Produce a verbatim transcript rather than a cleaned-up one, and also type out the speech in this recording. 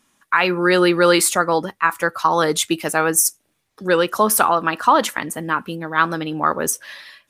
I really, really struggled after college because I was really close to all of my college friends, and not being around them anymore was